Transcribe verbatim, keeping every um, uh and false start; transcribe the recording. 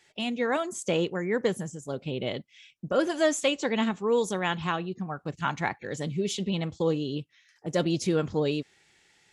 and your own state where your business is located. Both of those states are going to have rules around how you can work with contractors and who should be an employee, a W two employee.